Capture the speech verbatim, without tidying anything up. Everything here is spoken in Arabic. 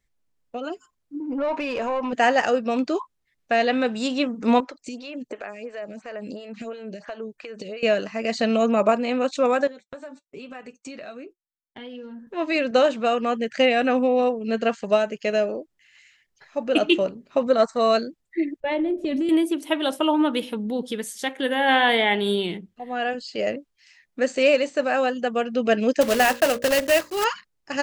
والله هو بي هو متعلق قوي بمامته. فلما بيجي مامته بتيجي بتبقى عايزه مثلا ايه نحاول ندخله كده دقيقه ولا حاجه عشان نقعد مع بعض، نقعد ما نقعدش مع بعض غير مثلا في ايه بعد كتير قوي. ايوه. ما بيرضاش بقى، ونقعد نتخانق انا وهو ونضرب في بعض كده و... حب الاطفال، حب الاطفال. بقى ان انتي قلتي ان انتي بتحبي الاطفال وهما بيحبوكي، بس الشكل ده يعني. ما اعرفش يعني. بس هي لسه بقى والده برضو بنوته، بقول لها عارفه لو طلعت زي اخوها